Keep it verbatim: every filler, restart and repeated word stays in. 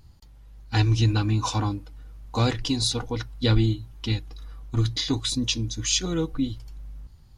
Аймгийн намын хороонд Горькийн сургуульд явъя гээд өргөдөл өгсөн чинь зөвшөөрөөгүй.